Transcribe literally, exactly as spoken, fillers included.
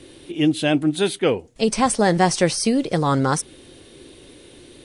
In San Francisco, a Tesla investor sued Elon Musk